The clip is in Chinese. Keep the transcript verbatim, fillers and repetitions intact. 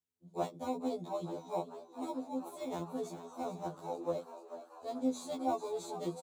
管道变多以后，用户自然会想换换口味，跟着饲料公司的